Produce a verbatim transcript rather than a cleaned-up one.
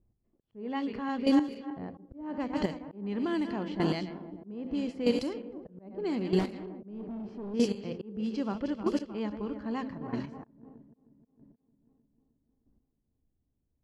ශ්‍රී ලංකාවෙන් උපයාගත්ත නිර්මාණ කෞශල්‍යයන් මේ දේශයට රැගෙන ඇවිල්ලා මේ ඒ බීජ වපරපු ඒ අපූර්ව කලාකරුවන් නිසා